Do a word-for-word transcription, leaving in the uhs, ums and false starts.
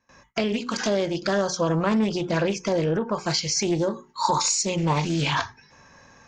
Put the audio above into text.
El disco está dedicado a su hermano y guitarrista del grupo fallecido, José María.